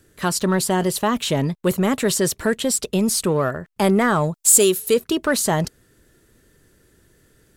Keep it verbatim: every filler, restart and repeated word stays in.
customer satisfaction with mattresses purchased in-store. And now, save fifty percent